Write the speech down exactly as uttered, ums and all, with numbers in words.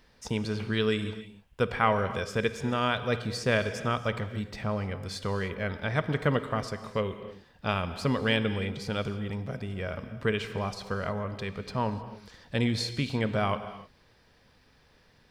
seems is really the power of this, that it's not, like you said, it's not like a retelling of the story. And I happened to come across a quote um, somewhat randomly in just another reading by the uh, British philosopher Alain de Botton, and he was speaking about